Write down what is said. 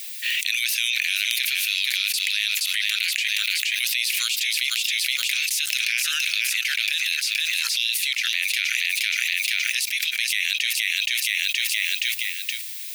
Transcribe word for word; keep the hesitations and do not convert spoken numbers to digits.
and with whom Adam can fulfill God's plan of reproduction. With these first two people, God set the pattern of interdependence for all future mankind. As people began to, began to, began to, began to, began to